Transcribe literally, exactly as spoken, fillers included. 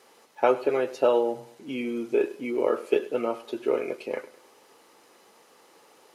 How can I tell you that you are fit enough to join the camp?